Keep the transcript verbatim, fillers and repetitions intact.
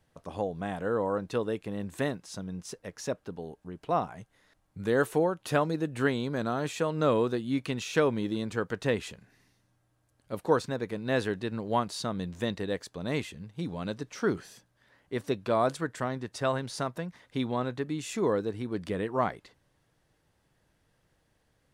the whole matter, or until they can invent some acceptable reply. Therefore tell me the dream, and I shall know that ye can show me the interpretation. Of course Nebuchadnezzar didn't want some invented explanation. He wanted the truth. If the gods were trying to tell him something, he wanted to be sure that he would get it right.